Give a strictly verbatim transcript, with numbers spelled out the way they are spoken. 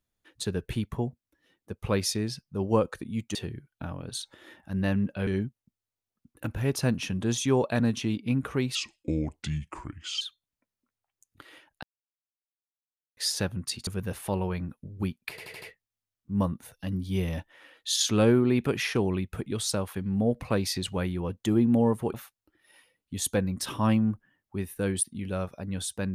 to the people, the places, the work that you do, two hours, and then oh, and pay attention. Does your energy increase or decrease? seventy over the following week, month, and year. Slowly but surely put yourself in more places where you are doing more of what you're spending time with those that you love, and you're spending